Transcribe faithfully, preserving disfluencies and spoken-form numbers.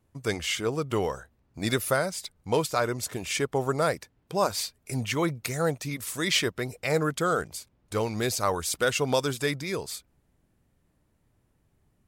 Something she'll adore. Need it fast? Most items can ship overnight. Plus, enjoy guaranteed free shipping and returns. Don't miss our special Mother's Day deals.